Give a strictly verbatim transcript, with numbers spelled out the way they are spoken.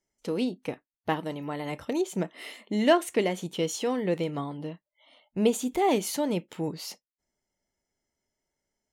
stoïque, pardonnez-moi l'anachronisme, lorsque la situation le demande. Mésita est son épouse.